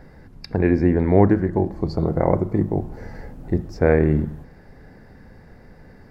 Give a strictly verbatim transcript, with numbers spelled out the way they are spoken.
And it is even more difficult for some of our other people. It's a